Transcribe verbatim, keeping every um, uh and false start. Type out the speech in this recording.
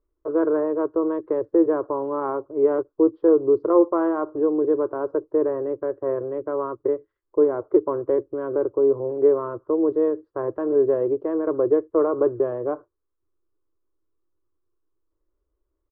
अगर रहेगा तो मैं कैसे जा पाऊँगा आप या कुछ दूसरा उपाय आप जो मुझे बता सकते रहने का, ठहरने का वहाँ पे, कोई आपके कॉन्टैक्ट में अगर कोई होंगे वहाँ तो मुझे सहायता मिल जाएगी, क्या मेरा बजट थोड़ा बच जाएगा?